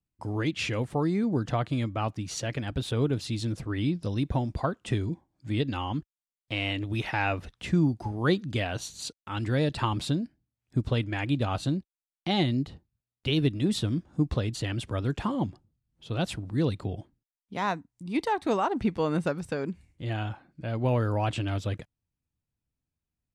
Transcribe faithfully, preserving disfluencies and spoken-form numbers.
Great show for you. We're talking about the second episode of Season three, The Leap Home Part two, Vietnam. And we have two great guests, Andrea Thompson, who played Maggie Dawson, and David Newsom, who played Sam's brother Tom. So that's really cool. Yeah, you talked to a lot of people in this episode. Yeah, uh, while we were watching, I was like,